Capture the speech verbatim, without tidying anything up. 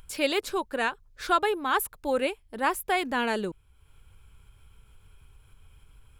ছেলেছোকরা সবাই মাস্ক পরে রাস্তায় দাঁড়াল।